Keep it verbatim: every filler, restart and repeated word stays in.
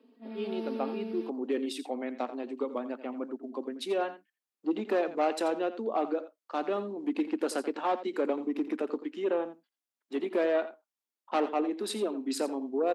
ini, tentang itu. Kemudian isi komentarnya juga banyak yang mendukung kebencian. Jadi kayak bacanya tuh agak kadang bikin kita sakit hati, kadang bikin kita kepikiran. Jadi kayak hal-hal itu sih yang bisa membuat